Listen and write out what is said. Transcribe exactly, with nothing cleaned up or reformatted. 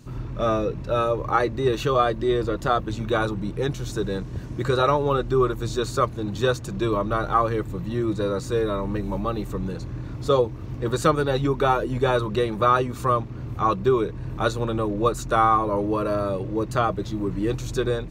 uh, uh, ideas, show ideas or topics you guys will be interested in, because I don't want to do it if it's just something just to do. I'm not out here for views. As I said, I don't make my money from this. So if it's something that you got, you guys will gain value from, I'll do it. I just want to know what style or what uh, what topics you would be interested in.